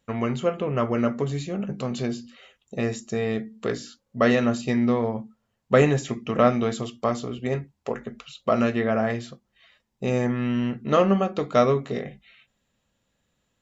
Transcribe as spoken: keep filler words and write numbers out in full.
un buen sueldo, una buena posición. Entonces, este, pues vayan haciendo, vayan estructurando esos pasos bien, porque pues van a llegar a eso. Em, no, no me ha tocado que